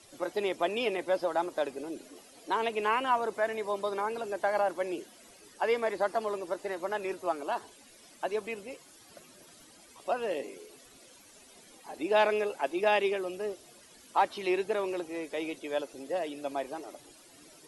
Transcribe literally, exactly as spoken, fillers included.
பிரச்சனையை பண்ணி என்னை பேச விடாம தடுக்கணும்னு. நாளைக்கு நானும் அவர் பேரணி போகும்போது நாங்களும் இங்க தகராறு பண்ணி அதே மாதிரி சட்டம் ஒழுங்கு பிரச்சனை பண்ணா நிறுத்துவாங்களா? அது எப்படி இருக்கு? அப்ப அது அதிகாரங்கள் அதிகாரிகள் வந்து ஆட்சியில் இருக்கிறவங்களுக்கு கைகட்டி வேலை செஞ்சா இந்த மாதிரி தான் நடக்கும்.